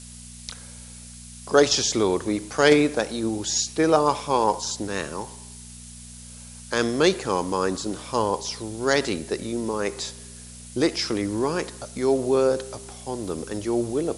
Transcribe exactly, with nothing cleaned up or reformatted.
Gracious Lord, we pray that you will still our hearts now and make our minds and hearts ready that you might literally write your word upon them and your will